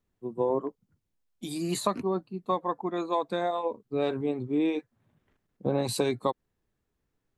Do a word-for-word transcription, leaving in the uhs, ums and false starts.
do Douro. E só que eu aqui estou à procura de hotel, de Airbnb, eu nem sei qual